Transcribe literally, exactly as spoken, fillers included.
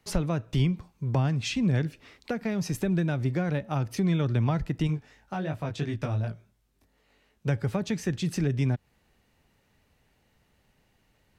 salva timp, bani și nervi dacă ai un sistem de navigare a acțiunilor de marketing ale afacerii tale. Dacă faci exercițiile din